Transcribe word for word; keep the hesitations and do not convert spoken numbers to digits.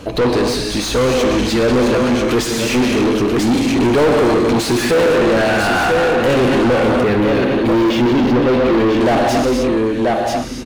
Dans l'institution judiciaire la plus prestigieuse de notre pays. Et donc, pour ce faire, il y a un règlement intérieur. Et je dirais que l'article